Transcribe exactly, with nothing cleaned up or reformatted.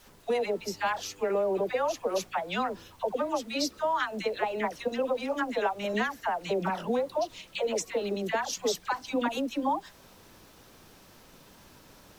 puede pisar suelo europeo, suelo español, o como hemos visto ante la inacción del gobierno ante la amenaza de Marruecos en extralimitar su espacio marítimo.